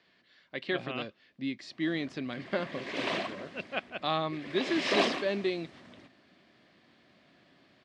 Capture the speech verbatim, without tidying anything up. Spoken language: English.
I care uh-huh. for the, the experience in my mouth. um, this is suspending